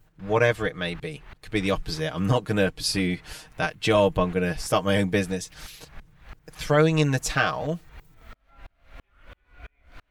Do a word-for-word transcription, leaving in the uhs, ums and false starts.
whatever it may be. It could be the opposite. I'm not going to pursue that job. I'm going to start my own business. Throwing in the towel